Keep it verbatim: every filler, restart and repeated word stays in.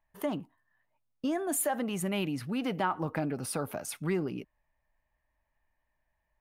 thing. In the seventies and eighties, we did not look under the surface, really.